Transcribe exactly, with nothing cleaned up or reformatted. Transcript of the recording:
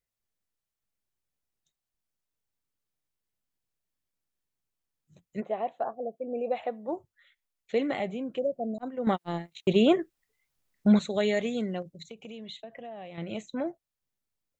انت عارفه احلى فيلم ليه بحبه؟ فيلم قديم كده كان عامله مع شيرين. هما صغيرين لو تفتكري، مش فاكره يعني اسمه.